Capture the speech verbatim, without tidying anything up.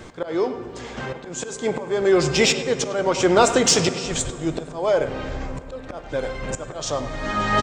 w kraju. O tym wszystkim powiemy już dzisiaj wieczorem o osiemnastej trzydzieści w studiu T V R. Witold Kapler, zapraszam.